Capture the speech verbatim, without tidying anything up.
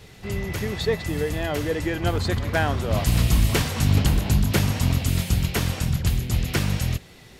two sixty right now. We got to get another sixty pounds off.